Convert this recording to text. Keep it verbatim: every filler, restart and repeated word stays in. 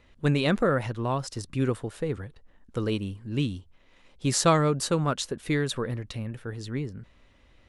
When the emperor had lost his beautiful favorite, the lady Li, he sorrowed so much that fears were entertained for his reason.